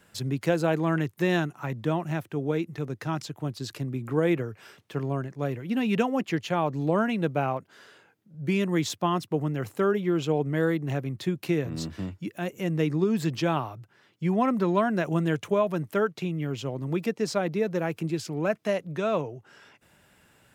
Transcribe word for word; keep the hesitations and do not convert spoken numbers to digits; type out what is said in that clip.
And because I learn it then, I don't have to wait until the consequences can be greater to learn it later. You know, you don't want your child learning about being responsible when they're thirty years old, married, and having two kids, mm-hmm. and they lose a job. You want them to learn that when they're twelve and thirteen years old. And we get this idea that I can just let that go.